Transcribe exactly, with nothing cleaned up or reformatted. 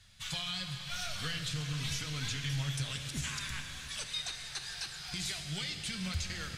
Five grandchildren of Phil and Judy Martelli. He's got way too much hair.